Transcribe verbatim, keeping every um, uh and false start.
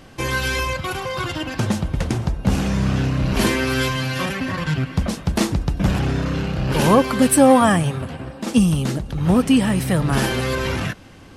רוק בצהריים עם מוטי הייפרמן.